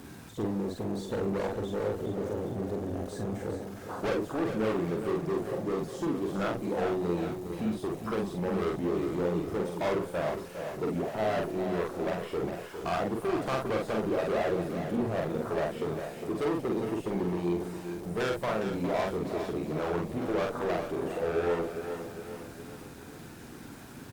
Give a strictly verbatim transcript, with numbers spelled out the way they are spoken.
student is going to stay well-preserved into the, into the next century. Well, it's worth noting that the, the, the suit is not the only piece of Prince memorabilia, the only Prince artifact that you have in your collection. Uh, and before we talk about some of the other items that you do have in the collection, it's always been interesting to me verifying the authenticity. You know, when people are collectors or